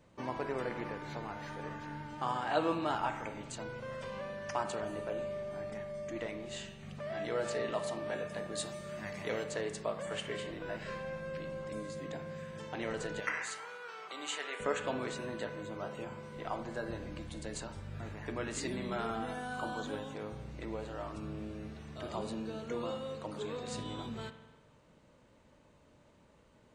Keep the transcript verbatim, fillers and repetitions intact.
कतिवटा गीतहरू समावेश गरिन्छ? एल्बममा आठवटा गीत छन्, पाँचवटा नेपाली, दुईवटा इङ्ग्लिस, अनि एउटा चाहिँ लभ सङ ब्यालेड टाइपको छ, एउटा चाहिँ it's about frustration in life, English दुईवटा, अनि एउटा चाहिँ जापानिज छ। इनिसियली फर्स्ट कम्पोजिसन नै जापानिजमा भएको थियो, यो आउँदै जाँदै हेर्ने गीत जुन चाहिँ छ त्यो मैले सिडनीमा कम्पोज गरेको थियो। It was around two thousand टूमा compose गरेको थियो सिडनीमा।